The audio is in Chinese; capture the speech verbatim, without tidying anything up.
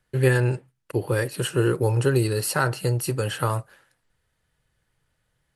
这边不会，就是我们这里的夏天基本上